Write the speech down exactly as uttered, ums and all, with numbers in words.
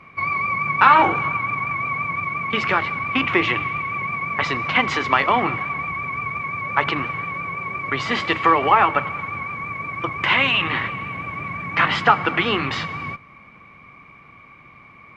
Ow! He's got heat vision, as intense as my own. I can resist it for a while, but the pain! Gotta stop the beams.